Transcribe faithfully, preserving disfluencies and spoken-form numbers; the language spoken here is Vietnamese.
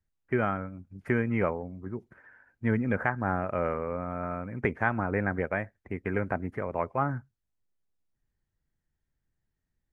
chưa chưa nhiều, ví dụ như những nước khác mà ở những tỉnh khác mà lên làm việc ấy thì cái lương tám chín triệu đói quá.